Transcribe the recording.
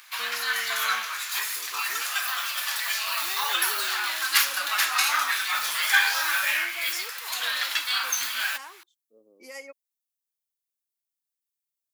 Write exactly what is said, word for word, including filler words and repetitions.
E aí eu